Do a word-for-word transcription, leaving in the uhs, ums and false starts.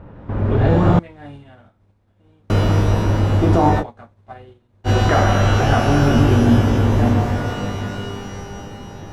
แล้วทำยังไงอ่ะพี่จอขอกลับไปกลับไปหาพวกมึง